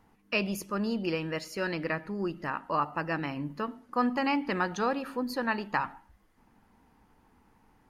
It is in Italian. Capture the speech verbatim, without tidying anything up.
È disponibile in versione gratuita o a pagamento, contenente maggiori funzionalità.